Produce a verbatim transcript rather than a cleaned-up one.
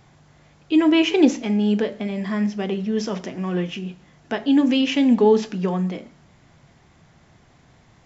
Innovation is enabled and enhanced by the use of technology, but innovation goes beyond that.